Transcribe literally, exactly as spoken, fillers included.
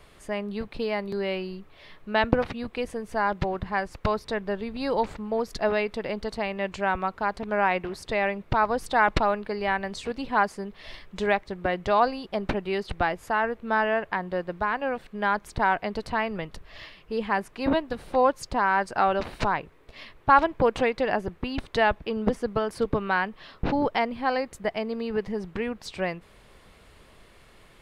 in U K and U A E. Member of U K Censor Board has posted the review of most awaited entertainer drama Katamarayudu, starring power star Pawan Kalyan and Shruti Haasan, directed by Dolly and produced by Sarath Marar under the banner of North Star Entertainment. He has given the four stars out of five. Pawan, portrayed as a beefed-up, invisible Superman who annihilates the enemy with his brute strength.